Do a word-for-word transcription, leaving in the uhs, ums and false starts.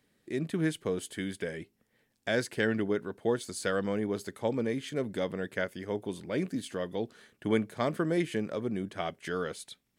into his post Tuesday. As Karen DeWitt reports, the ceremony was the culmination of Governor Kathy Hochul's lengthy struggle to win confirmation of a new top jurist.